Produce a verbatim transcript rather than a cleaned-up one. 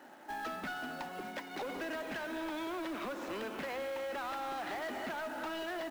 कुदरतन हुस्न तेरा है सब